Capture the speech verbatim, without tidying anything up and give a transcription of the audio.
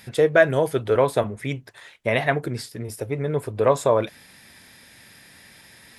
أنت شايف بقى ان هو في الدراسة مفيد؟ يعني احنا ممكن نست- نستفيد منه في الدراسة ولا